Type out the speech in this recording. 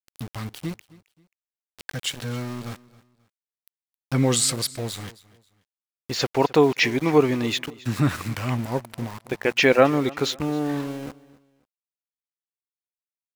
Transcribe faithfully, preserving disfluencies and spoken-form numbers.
банки, така че да, да, да може да се възползва. И съпорта очевидно върви на изток. Да, малко по малко. Така че рано или късно